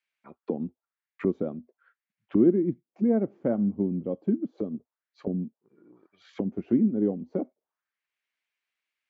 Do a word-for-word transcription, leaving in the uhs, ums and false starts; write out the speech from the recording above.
tretton procent. Då är det ytterligare femhundratusen som, som försvinner i omsättning.